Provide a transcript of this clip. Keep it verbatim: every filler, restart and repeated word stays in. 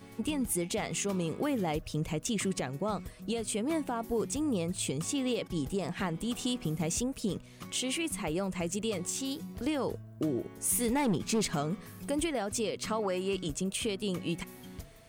电子展说明未来平台技术展望，也全面发布今年全系列笔电和 D T 平台新品，持续采用台积电七、六、五、四奈米制程。根据了解，超微也已经确定与